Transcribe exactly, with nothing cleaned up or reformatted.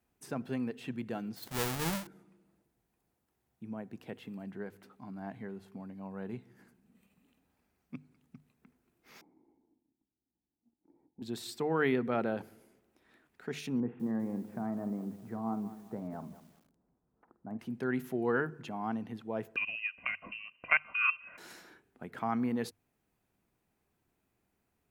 something that should be done slowly. You might be catching my drift on that here this morning already. There's a story about a Christian missionary in China named John Stam. nineteen thirty-four, John and his wife, by communist